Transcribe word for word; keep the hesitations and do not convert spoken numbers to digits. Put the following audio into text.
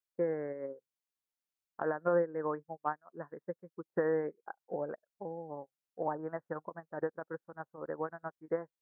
que, hablando del egoísmo humano, las veces que escuché de- o, la- o, o alguien hacía un comentario a otra persona sobre, bueno, no tires